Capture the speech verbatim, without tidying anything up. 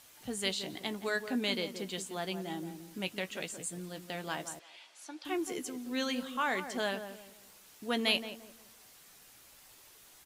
position, and we're committed to just letting them make their choices and live their lives. Sometimes it's really hard to, when they